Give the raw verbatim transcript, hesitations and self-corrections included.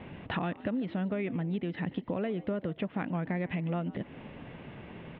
台。咁而上個月民意調查結果咧，亦都喺度觸發外界嘅評論嘅。